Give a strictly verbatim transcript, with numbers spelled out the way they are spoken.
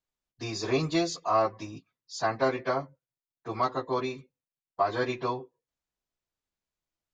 These ranges are the Santa Rita, Tumacacori, Pajarito,